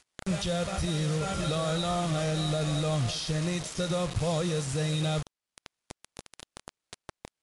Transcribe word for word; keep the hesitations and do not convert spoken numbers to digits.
جبتی رو لا اله الا الله شنید صدا پای زینب